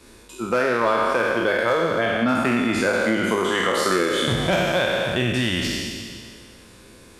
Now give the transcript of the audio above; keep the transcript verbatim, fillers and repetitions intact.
They arrive safely back home, and nothing is as beautiful as reconciliation. Indeed.